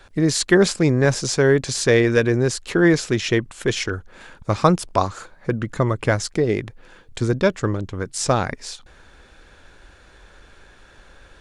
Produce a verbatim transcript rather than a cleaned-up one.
It is scarcely necessary to say that in this curiously shaped fissure, the Hansbach had become a cascade, to the detriment of its size.